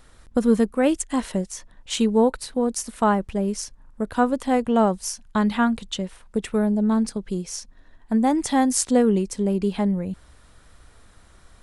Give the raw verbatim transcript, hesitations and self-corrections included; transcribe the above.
But with a great effort she walked towards the fireplace, recovered her gloves and handkerchief which were on the mantelpiece, and then turned slowly to Lady Henry.